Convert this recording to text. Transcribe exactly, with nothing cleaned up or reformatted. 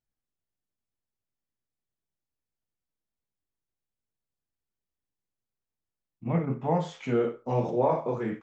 Moi, je pense qu'un roi aurait